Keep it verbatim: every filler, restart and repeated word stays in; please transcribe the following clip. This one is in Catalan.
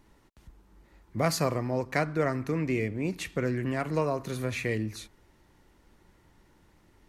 Va ser remolcat durant un dia i mig per allunyar-lo d'altres vaixells.